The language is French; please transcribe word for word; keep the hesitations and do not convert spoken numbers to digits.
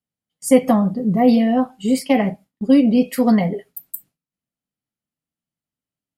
s'étendent d'ailleurs jusqu'à la rue des Tournelles.